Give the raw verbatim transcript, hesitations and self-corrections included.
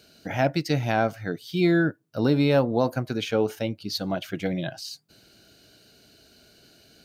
We're happy to have her here. Olivia, welcome to the show. Thank you so much for joining us.